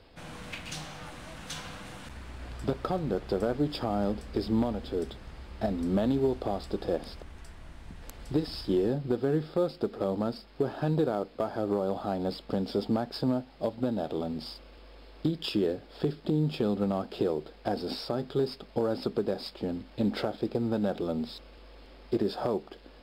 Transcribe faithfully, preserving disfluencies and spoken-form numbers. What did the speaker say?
The conduct of every child is monitored, and many will pass the test. This year, the very first diplomas were handed out by Her Royal Highness Princess Maxima of the Netherlands. Each year, fifteen children are killed as a cyclist or as a pedestrian in traffic in the Netherlands. It is hoped